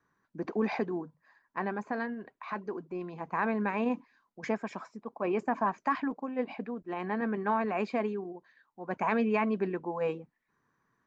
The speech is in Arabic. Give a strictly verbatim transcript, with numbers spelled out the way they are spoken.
بتقول حدود. انا مثلا حد قدامي هتعامل معاه وشايفه شخصيته كويسه، فهفتح له كل الحدود، لان انا من نوع العشري و- وبتعامل يعني باللي جوايا.